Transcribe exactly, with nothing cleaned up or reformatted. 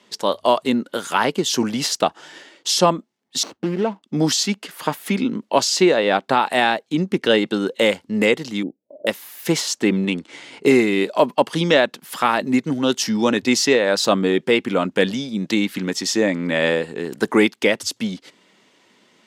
og en række solister, som spiller musik fra film og serier, der er indbegrebet af natteliv, af feststemning, øh, og, og primært fra nitten tyverne. Det er serier som øh, Babylon Berlin, det er filmatiseringen af øh, The Great Gatsby.